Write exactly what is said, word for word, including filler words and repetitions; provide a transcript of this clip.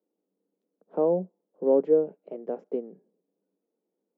Hal, Roger and Dustin